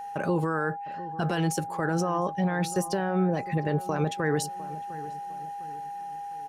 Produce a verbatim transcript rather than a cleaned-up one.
over abundance of cortisol in our system, that kind of inflammatory response.